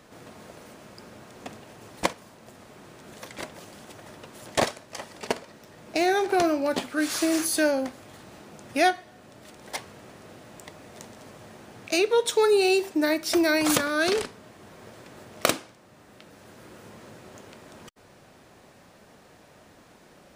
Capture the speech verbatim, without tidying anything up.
And I'm going to watch it pretty soon, so, yep. April twenty-eighth, nineteen ninety-nine.